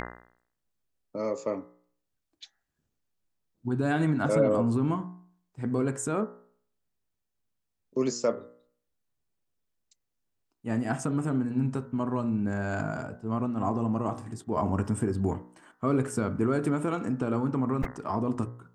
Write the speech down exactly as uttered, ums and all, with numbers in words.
اه فاهم. وده يعني من احسن آه، الانظمه. تحب اقول لك السبب؟ قول السبب. يعني احسن مثلا من ان انت تمرن آه، تمرن العضله مره واحده في الاسبوع او مرتين في الاسبوع. هقول لك السبب دلوقتي. مثلا انت لو انت مرنت عضلتك